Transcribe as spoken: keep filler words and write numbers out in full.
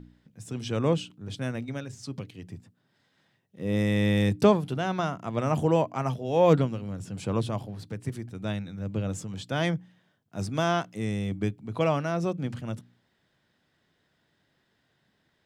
עשרים ושלוש, לשני הנהגים האלה סופר קריטית. טוב, אתה יודע מה, אבל אנחנו לא, אנחנו עוד לא מדברים על עשרים ושלוש, אנחנו ספציפית עדיין נדבר על עשרים ושתיים, אז מה, בכל העונה הזאת מבחינת...